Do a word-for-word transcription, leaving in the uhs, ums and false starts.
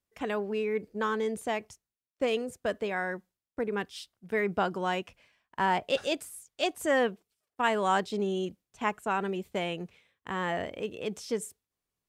kind of weird non-insect things, but they are pretty much very bug-like. Uh, it, it's it's a phylogeny taxonomy thing. Uh, it, it's just